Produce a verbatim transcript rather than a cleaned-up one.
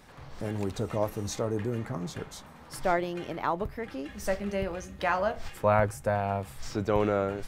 And we took off and started doing concerts. Starting in Albuquerque. The second day it was Gallup. Flagstaff. Sedona.